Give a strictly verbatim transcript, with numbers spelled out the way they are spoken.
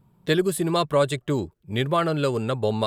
Telugu cinema project నిర్మాణంలో ఉన్న బొమ్మ.